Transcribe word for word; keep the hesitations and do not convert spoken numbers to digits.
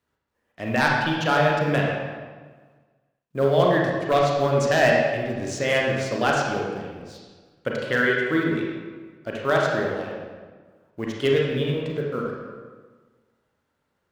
and that teach I unto men, no longer to thrust one's head into the sand of celestial things, but to carry it freely, a terrestrial head, which giveth meaning to the earth.